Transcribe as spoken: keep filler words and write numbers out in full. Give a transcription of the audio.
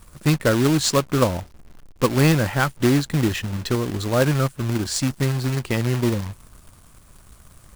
I think I really slept at all, but lay in a half-dazed condition until it was light enough for me to see things in the canyon below.